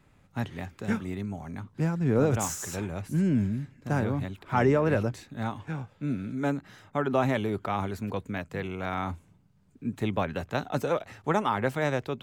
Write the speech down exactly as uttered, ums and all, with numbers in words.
Herlighet, det ja. blir i morgen, ja. Ja, det gjør det. Da braker det løs. Mm, det, det er jo helt helg allerede. Ja. ja. Mm, men har du da hele uka har liksom gått med til, uh, til bare dette? Altså, hvordan er det? For jeg vet jo at